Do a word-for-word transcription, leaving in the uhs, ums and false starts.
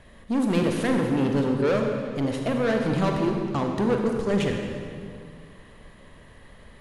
You've made a friend of me, little girl, and if ever I can help you, I'll do it with pleasure.